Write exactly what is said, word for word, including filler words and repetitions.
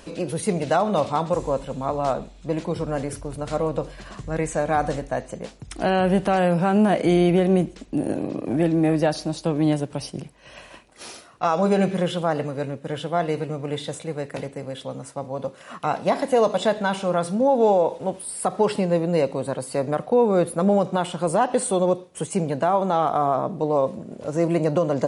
І зусім недавно в Гамбургу отримала велику журналістську нагороду. Лариса, рада вітати тебе. Вітаю, Ганна, і вельми, вельми вдячна, що мене запросили. А мы вельми переживали, мы вельми переживали, и вельми были счастливы, когда ты вышла на свободу. А я хотела почать нашу розмову, ну, з апошньої новини, яку зараз всі обмірковують. На момент нашого запису, ну, вот зовсім недавно а, було заявлення Дональда